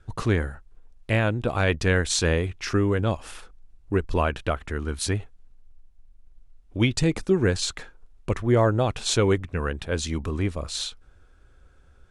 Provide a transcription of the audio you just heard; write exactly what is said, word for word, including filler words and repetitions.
"Clear, and, I dare say, true enough," replied Doctor Livesey. "We take the risk, but we are not so ignorant as you believe us."